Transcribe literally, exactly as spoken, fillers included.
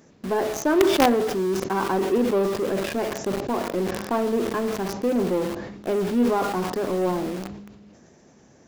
But some charities are unable to attract support and find it unsustainable and give up after a while.